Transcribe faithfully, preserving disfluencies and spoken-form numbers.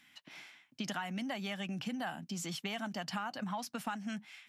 Die drei minderjährigen Kinder, die sich während der Tat im Haus befanden,